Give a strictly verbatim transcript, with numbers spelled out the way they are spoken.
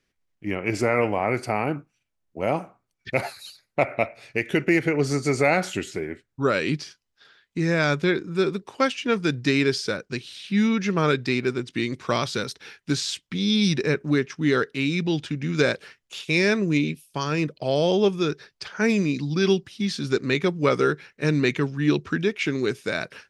You know, is that a lot of time? Well, it could be if it was a disaster, Steve. Right. Yeah, the, the the question of the data set, the huge amount of data that's being processed, the speed at which we are able to do that. Can we find all of the tiny little pieces that make up weather and make a real prediction with that?